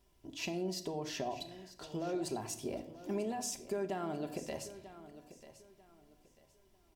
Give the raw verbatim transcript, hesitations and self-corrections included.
chain store shops closed last year. I mean, let's go down and look at this.